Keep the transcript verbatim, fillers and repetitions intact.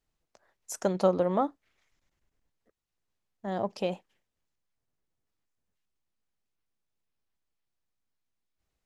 Sıkıntı olur mu? Ha, okey.